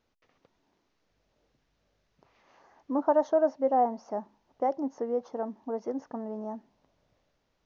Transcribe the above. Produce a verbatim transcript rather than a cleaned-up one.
мы хорошо разбираемся в пятницу вечером в грузинском вине